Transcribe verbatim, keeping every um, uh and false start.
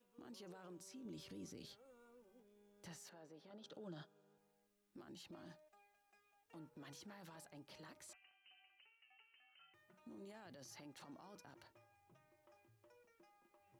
Manche waren ziemlich riesig. Das war sicher nicht ohne. Manchmal. Und manchmal war es ein Klacks. Nun ja, das hängt vom Ort ab.